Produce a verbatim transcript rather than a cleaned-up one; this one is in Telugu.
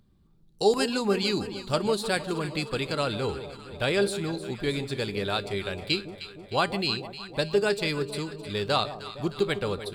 ఓవెన్లు మరియు థర్మోస్టాట్లు వంటి పరికరాల్లో డయల్స్ ను ఉపయోగించగలిగేలా చేయడానికి వాటిని పెద్దగా చేయవచ్చు లేదా గుర్తుపెట్టవచ్చు.